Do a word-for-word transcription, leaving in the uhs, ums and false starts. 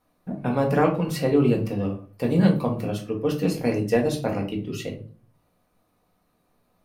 Emetrà el consell orientador, tenint en compte les propostes realitzades per l'equip docent.